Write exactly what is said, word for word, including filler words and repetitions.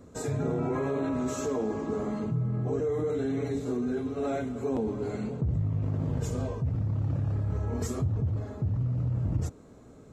Take the world on your shoulder. What it really means to live like golden.